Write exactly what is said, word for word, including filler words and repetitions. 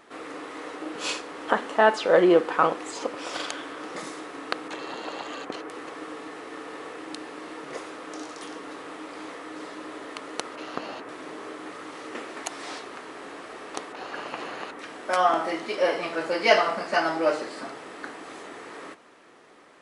My cat's ready to pounce. Пронто, никакое дело, он к нам бросится.